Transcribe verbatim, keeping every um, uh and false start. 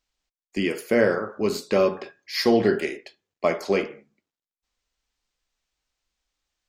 The affair was dubbed "Shouldergate" by Clayton.